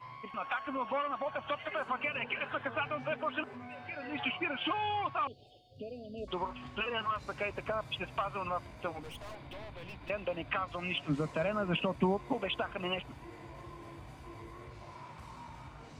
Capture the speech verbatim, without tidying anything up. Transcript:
No ataque no bola, na volta só para Fagueira, aqui é casado, não vai conseguir. Isto espira, chuta! Добро следя на така и така ще спазвам на обещавам до Велик ден да не казвам нищо за терена, защото обещаха ми нещо.